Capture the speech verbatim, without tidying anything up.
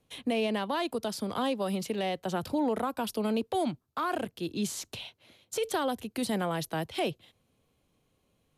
Ne ei enää vaikuta sun aivoihin silleen, että sä oot hullun rakastunut, niin pum, arki iskee. Sit sä alatkin kyseenalaistaa, että hei,